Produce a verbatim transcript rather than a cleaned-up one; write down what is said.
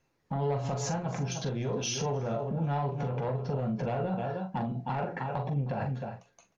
En la façana posterior s'obre una altra porta d'entrada amb arc apuntat.